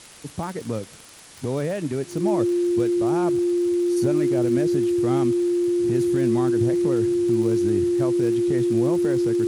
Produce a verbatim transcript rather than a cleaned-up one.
his pocketbook. Go ahead and do it some more. But Bob suddenly got a message from his friend Margaret Heckler, who was the Health, Education, and Welfare Secretary.